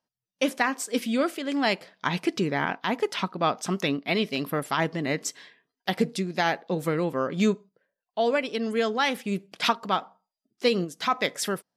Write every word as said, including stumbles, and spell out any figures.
if that's, if you're feeling like I could do that, I could talk about something, anything for five minutes. I could do that over and over. You already in real life, you talk about things, topics for